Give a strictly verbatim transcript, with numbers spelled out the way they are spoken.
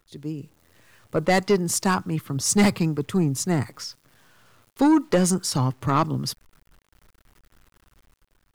to be. But that didn't stop me from snacking between snacks. Food doesn't solve problems.